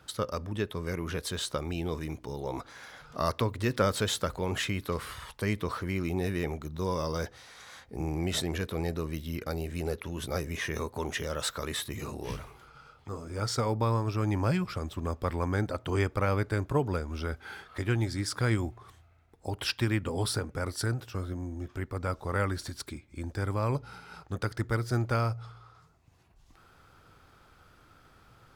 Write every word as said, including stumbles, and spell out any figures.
A bude to, veru, že cesta mínovým polom. A to, kde tá cesta končí, to v tejto chvíli neviem kto, ale myslím, že to nedovidí ani Vinetu z najvyššieho končiara skalistých hôr. No, ja sa obávam, že oni majú šancu na parlament a to je práve ten problém, že keď oni získajú od štyri do osem percent, čo mi pripadá ako realistický interval, no tak tie percentá